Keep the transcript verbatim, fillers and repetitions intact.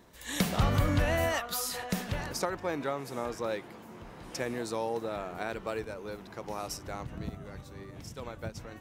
I started playing drums when I was like ten years old. Uh, I had a buddy that lived a couple houses down from me who actually is still my best friend